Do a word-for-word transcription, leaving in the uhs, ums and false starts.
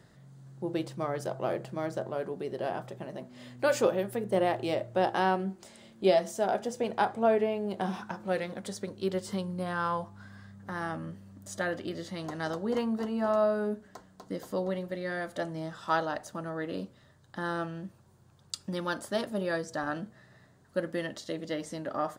will be tomorrow's upload. Tomorrow's upload will be the day after, kind of thing. Not sure, I haven't figured that out yet, but um, yeah, so I've just been uploading, uh, uploading, I've just been editing now, um, started editing another wedding video, their full wedding video. I've done their highlights one already, um, and then once that video's done, I've got to burn it to D V D, send it off,